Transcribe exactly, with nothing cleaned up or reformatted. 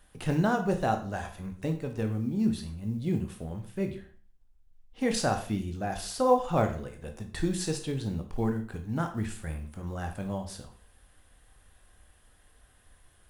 cannot without laughing think of their amusing and uniform figure. Here Safie laughed so heartily that the two sisters and the porter could not refrain from laughing also.